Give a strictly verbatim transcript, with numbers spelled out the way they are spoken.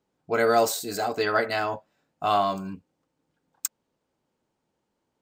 whatever else is out there right now. Um,